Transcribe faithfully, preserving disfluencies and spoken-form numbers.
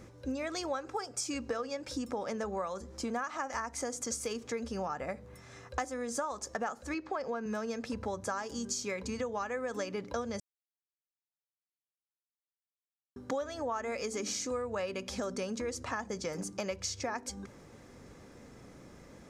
Nearly one point two billion people in the world do not have access to safe drinking water. As a result, about three point one million people die each year due to water-related illness. Boiling water is a sure way to kill dangerous pathogens and extract